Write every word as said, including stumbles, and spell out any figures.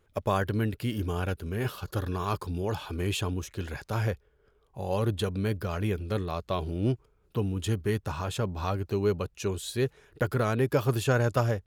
Apartment کی عمارت میں خطرناک موڑ ہمیشہ مشکل رہتا ہے، اور جب میں گاڑی اندر لاتا ہوں تو مجھے بے تحاشا بھاگتے ہوئے بچوں سے ٹکرانے کا خدشہ رہتا ہے۔